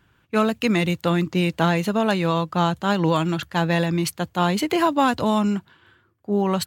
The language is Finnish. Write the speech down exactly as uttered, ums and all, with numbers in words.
jollekin meditointia tai se voi olla joogaa tai luonnoskävelemistä tai sitten ihan vaan, että on, kuulosta